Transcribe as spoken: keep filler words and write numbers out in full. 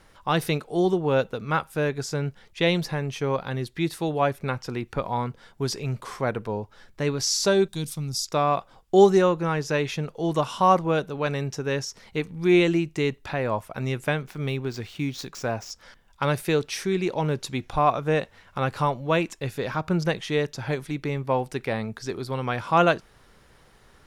I think all the work that Matt Ferguson, James Henshaw and his beautiful wife Natalie put on was incredible. They were so good from the start. All the organisation, all the hard work that went into this, it really did pay off, and the event for me was a huge success. And I feel truly honoured to be part of it, and I can't wait if it happens next year to hopefully be involved again, because it was one of my highlights.